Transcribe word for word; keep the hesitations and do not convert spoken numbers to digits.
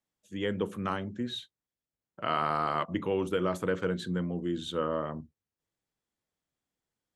the end of nineties, uh, because the last reference in the movie is uh,